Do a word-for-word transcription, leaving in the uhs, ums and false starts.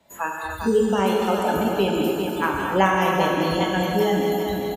พื้นใบเขาจะไม่เป็นลายแบบนี้นะคะเพื่อน